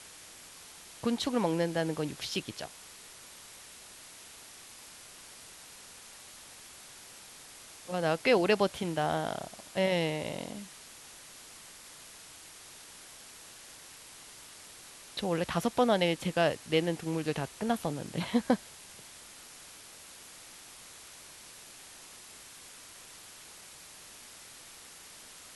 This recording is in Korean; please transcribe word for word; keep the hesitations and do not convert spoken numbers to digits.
곤충을 먹는다는 건 육식이죠. 와, 나 꽤 오래 버틴다. 예. 저 원래 다섯 번 안에 제가 내는 동물들 다 끝났었는데.